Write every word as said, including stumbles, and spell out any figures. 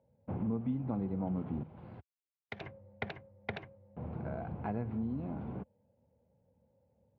mobile dans l'élément mobile. Euh, à l'avenir,